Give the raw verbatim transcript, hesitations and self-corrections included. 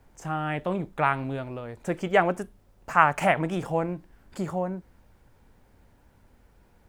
ใช่ต้องอยู่กลางเมืองเลยเธอคิดยังว่าจะพาแขกมากี่คนกี่คน